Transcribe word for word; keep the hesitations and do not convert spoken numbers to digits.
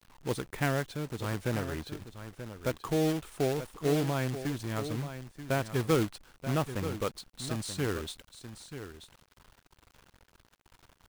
was a character that I venerated, that called forth all my enthusiasm, that evoked nothing but sincerest.